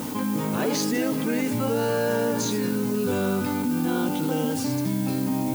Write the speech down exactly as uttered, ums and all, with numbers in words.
I still prefer to love, not lust.